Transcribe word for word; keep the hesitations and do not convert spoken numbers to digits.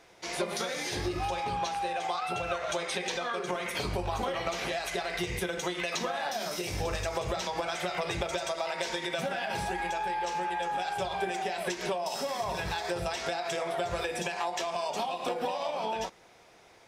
So eventually quake my state of mind to an earthquake, shaking up the brakes. Put my foot on the gas, gotta get to the green and grass. Skateboarding over rapper when I trap, I leave my Babylon, I got thinking of past. Bringing the finger, bringing the blast off to the gas they call. And actors like bad films, barrel into the alcohol off the wall.